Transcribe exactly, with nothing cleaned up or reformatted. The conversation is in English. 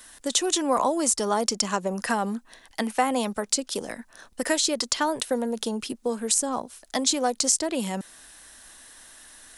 The children were always delighted to have him come, and Fanny in particular, because she had a talent for mimicking people herself, and she liked to study him.